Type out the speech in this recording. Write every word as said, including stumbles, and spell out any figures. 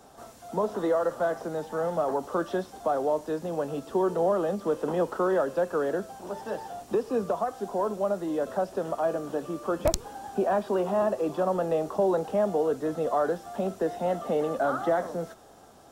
Most of the artifacts in this room uh, were purchased by Walt Disney when he toured New Orleans with Emile Curry, our decorator. What's this? This is the harpsichord, one of the uh, custom items that he purchased. He actually had a gentleman named Colin Campbell, a Disney artist, paint this hand painting of oh. Jackson's